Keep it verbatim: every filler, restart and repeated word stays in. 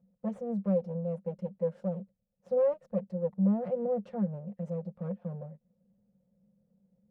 Lessons brighten as they take their flight, so I expect to look more and more charming as I depart homeward.